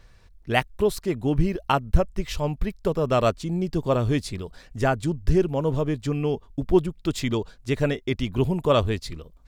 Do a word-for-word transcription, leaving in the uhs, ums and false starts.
ল্যাক্রোসকে গভীর আধ্যাত্মিক সম্পৃক্ততা দ্বারা চিহ্নিত করা হয়েছিল, যা যুদ্ধের মনোভাবের জন্য উপযুক্ত ছিল যেখানে এটি গ্রহণ করা হয়েছিল।